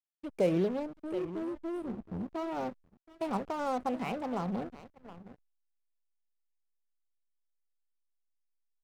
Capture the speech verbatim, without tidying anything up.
Kỳ luôn á, kỳ luôn á, hổng có cái hổng có thanh thản trong lòng á.